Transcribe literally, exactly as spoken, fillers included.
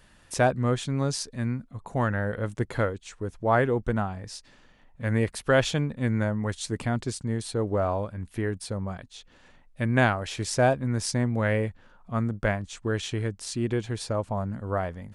sat motionless in a corner of the coach with wide-open eyes, and the expression in them which the Countess knew so well and feared so much. And now she sat in the same way on the bench where she had seated herself on arriving.